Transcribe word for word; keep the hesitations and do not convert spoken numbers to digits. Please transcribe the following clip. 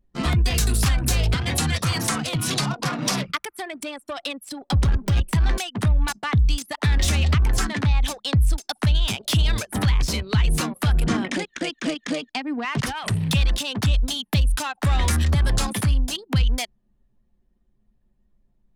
Monday through Sunday, I can turn a dance floor into a runway. I can turn a dance floor into a runway. Tell them make room, my body's the entree. I can turn a mad hoe into a fan. Cameras flashing, lights on, fuck it up. Click, click, click, click, everywhere I go. Get it, can't get me, face card froze. Never gonna see me waiting at